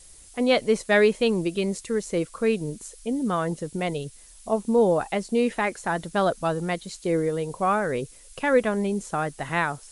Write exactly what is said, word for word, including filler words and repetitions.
And yet this very thing begins to receive credence, in the minds of many, of more, as new facts are developed by the magisterial inquiry, carried on inside the House.